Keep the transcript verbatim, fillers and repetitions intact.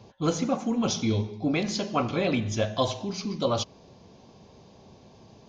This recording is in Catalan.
La seva formació comença quan realitza els cursos de l'escola.